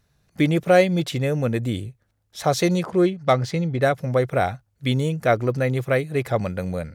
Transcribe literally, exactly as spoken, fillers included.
बिनिफ्राय मिथिनो मोनोदि सासेनिख्रुइ बांसिन बिदा-फंबायफ्रा बिनि गाग्लोबनायनिफ्राय रैखा मोनदोंमोन।